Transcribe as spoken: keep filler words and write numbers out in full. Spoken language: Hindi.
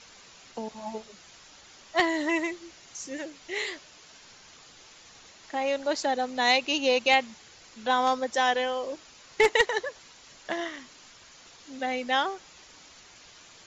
Oo. कहीं उनको शर्म ना आए कि ये क्या ड्रामा मचा रहे हो। नहीं ना।